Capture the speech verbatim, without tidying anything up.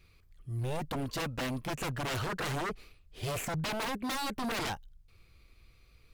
मी तुमच्या बँकेचा ग्राहक आहे हे सुद्धा माहित नाही तुम्हाला.